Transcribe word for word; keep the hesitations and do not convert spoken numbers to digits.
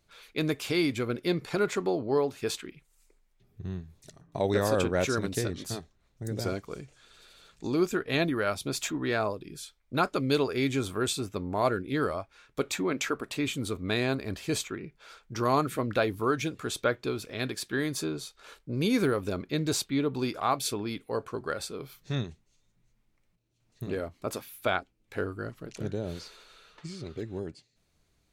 in the cage of an impenetrable world history. Mm. All we That's are are rats German in a cage. Huh. Look at exactly. That. Luther and Erasmus, two realities. Not the Middle Ages versus the modern era, but two interpretations of man and history, drawn from divergent perspectives and experiences, neither of them indisputably obsolete or progressive. Hmm. Hmm. Yeah, that's a fat paragraph right there. It is. These are some big words.